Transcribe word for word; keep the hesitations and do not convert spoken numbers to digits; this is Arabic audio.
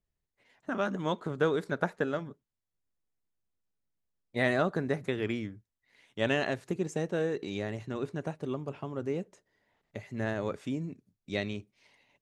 احنا بعد الموقف ده وقفنا تحت اللمبة. يعني اه كان ضحك غريب. يعني انا افتكر ساعتها، يعني احنا وقفنا تحت اللمبة الحمراء ديت، احنا واقفين يعني.